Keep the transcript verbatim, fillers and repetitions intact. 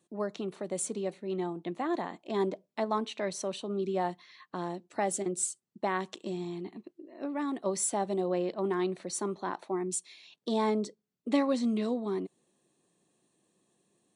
working for the city of Reno, Nevada. And I launched our social media uh, presence back in around oh seven, oh eight, oh nine for some platforms. And there was no one